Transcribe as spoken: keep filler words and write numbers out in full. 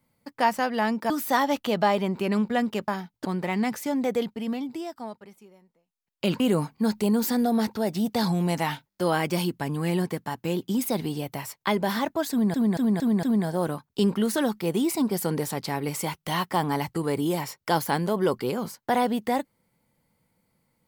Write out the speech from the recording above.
Casa Blanca. Tú sabes que Biden tiene un plan que pa pondrá en acción desde el primer día como presidente. El virus nos tiene usando más toallitas húmedas, toallas y pañuelos de papel y servilletas. Al bajar por su, ino, su, ino, su, ino, su, ino, su inodoro, incluso los que dicen que son desechables se atacan a las tuberías, causando bloqueos. Para evitar